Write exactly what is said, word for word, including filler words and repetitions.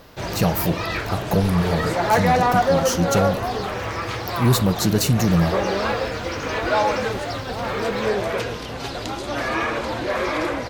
教父他公映后他们的五十周年，有什么值得庆祝的吗？